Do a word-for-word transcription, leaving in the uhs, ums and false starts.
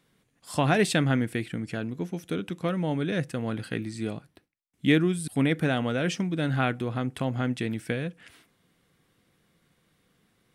خواهرش هم همین فکر رو میکرد، میگفت افتاده تو کار معامله احتمال خیلی زیاد. یه روز خونه پدر مادرشون بودن هر دو، هم تام هم جنیفر.